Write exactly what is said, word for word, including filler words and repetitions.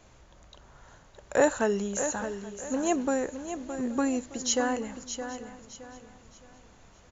Эх, алиса, мне бы бы в печали